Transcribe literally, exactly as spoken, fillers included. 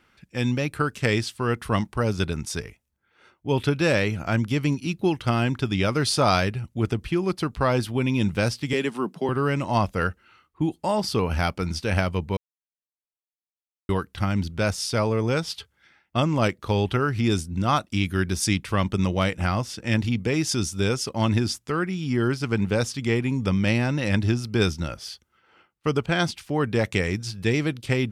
and make her case for a Trump presidency. Well, today, I'm giving equal time to the other side with a Pulitzer Prize-winning investigative reporter and author who also happens to have a book on the New York Times bestseller list. Unlike Coulter, he is not eager to see Trump in the White House, and he bases this on his thirty years of investigating the man and his business. For the past four decades, David K.